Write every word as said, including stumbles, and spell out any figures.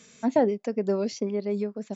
Ma te ho detto che devo scegliere io cosa